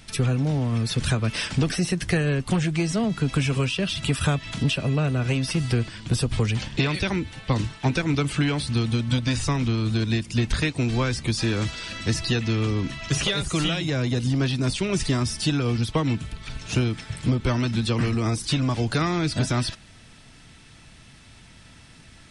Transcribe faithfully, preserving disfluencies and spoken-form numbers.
naturellement euh, ce travail. Donc c'est cette euh, conjugaison que, que je recherche et qui fera, Inch'Allah, la réussite de, de ce projet. Et en termes, pardon, en termes d'influence de, de, de dessin, de, de les, les traits qu'on voit, est-ce que c'est, euh, est-ce qu'il y a de, est-ce, qu'il y a est-ce que là il y a, il y a de l'imagination, est-ce qu'il y a un style, euh, je sais pas, me, je me permettre de dire le, le, un style marocain, est-ce que ouais. c'est un